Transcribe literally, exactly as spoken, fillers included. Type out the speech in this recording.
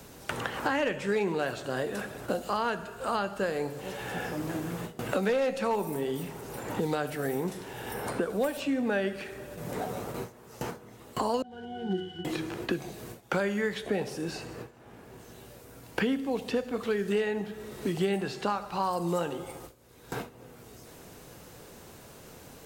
I had a dream last night, an odd, odd thing. A man told me in my dream that once you make all the money you need to, to pay your expenses, people typically then begin to stockpile money.